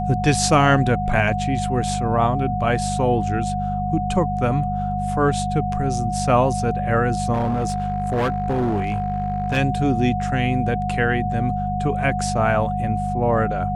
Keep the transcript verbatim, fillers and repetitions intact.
The disarmed Apaches were surrounded by soldiers who took them first to prison cells at Arizona's Fort Bowie, then to the train that carried them to exile in Florida.